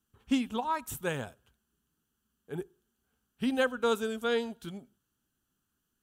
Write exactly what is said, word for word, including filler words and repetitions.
He likes that. And he never does anything to